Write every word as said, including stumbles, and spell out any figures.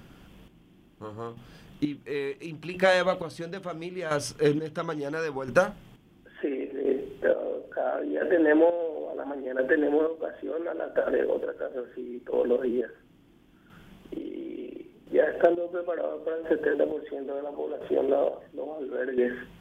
Ajá. ¿Y eh, implica evacuación de familias en esta mañana de vuelta? Sí, eh, cada día tenemos, a la mañana tenemos evacuación, a la tarde otra casa, sí, todos los días. Y ya estando preparados para el setenta por ciento de la población los, los albergues.